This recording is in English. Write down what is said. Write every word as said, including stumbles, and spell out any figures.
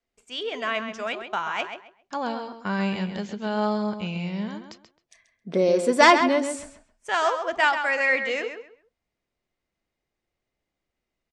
Stacy, and I'm joined by... Hello, I am Isabel, and... This is Agnes. So, without further ado,